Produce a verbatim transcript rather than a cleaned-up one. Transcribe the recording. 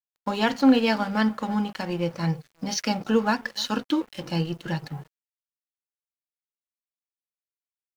Oihartzun gehiago eman komunikabideetan, nesken klubak sortu eta egituratu.